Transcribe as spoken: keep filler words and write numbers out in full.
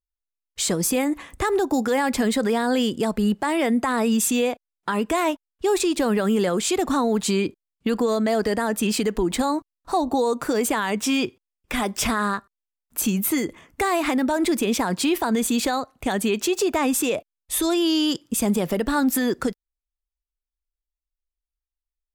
首先，他们的骨骼要承受的压力要比一般人大一些，而钙又是一种容易流失的矿物质，如果没有得到及时的补充，后果可想而知，咔嚓。其次，钙还能帮助减少脂肪的吸收，调节脂质代谢，所以想减肥的胖子可